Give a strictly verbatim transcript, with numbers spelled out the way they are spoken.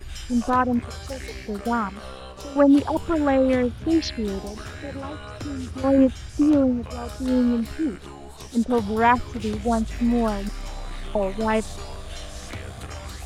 and brought him to surface for dawn. When the upper layer is satiated, it likes to enjoy its feeling of well-being in peace, until voracity once more arrives.